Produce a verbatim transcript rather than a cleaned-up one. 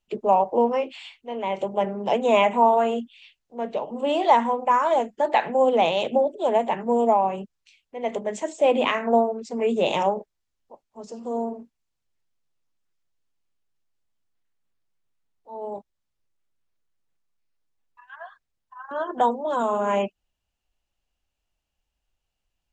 chục lột luôn ấy, nên là tụi mình ở nhà thôi. Mà trộm vía là hôm đó là tới tạnh mưa lẹ, bốn giờ đã tạnh mưa rồi, nên là tụi mình xách xe đi ăn luôn, xong đi dạo Hồ Xuân Hương. Ồ, đó, đúng rồi.